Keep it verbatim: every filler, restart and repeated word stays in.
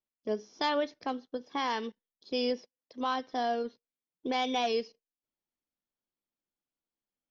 The sandwich comes with ham, cheese, tomatoes, mayonnaise.